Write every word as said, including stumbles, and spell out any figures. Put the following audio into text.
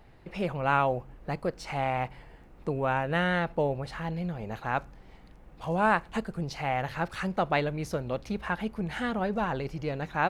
เพจของเราและกดแชร์ตัวหน้าโปรโมชั่นให้หน่อยนะครับเพราะว่าถ้าเกิดคุณแชร์นะครับครั้งต่อไปเรามีส่วนลดที่พักให้คุณห้าร้อยบาทเลยทีเดียวนะครับ